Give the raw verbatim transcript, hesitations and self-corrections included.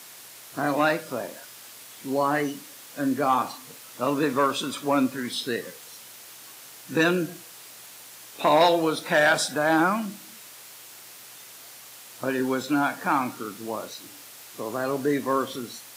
I like that. Light and gospel. That'll be verses one through six. Then Paul was cast down, but he was not conquered, was he? So that'll be verses